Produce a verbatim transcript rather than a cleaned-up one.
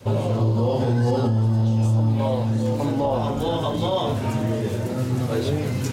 الله الله الله الله الله